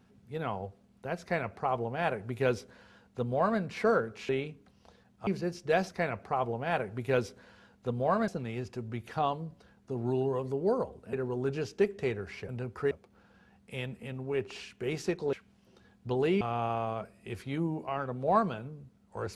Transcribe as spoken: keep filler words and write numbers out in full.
you know, that's kind of problematic because the Mormon Church believes it's that's kind of problematic because the Mormons is to become the ruler of the world, a religious dictatorship, and to create in in which basically believe uh, if you aren't a Mormon or a